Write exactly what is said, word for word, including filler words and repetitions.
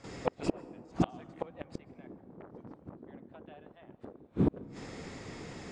It's a six foot M C connector. You're going to cut that in half.